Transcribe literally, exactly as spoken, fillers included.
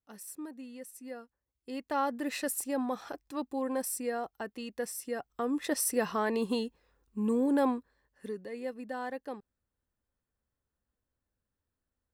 अस्मदीयस्य एतादृशस्य महत्त्वपूर्णस्य अतीतस्य अंशस्य हानिः नूनं हृदयविदारकम्।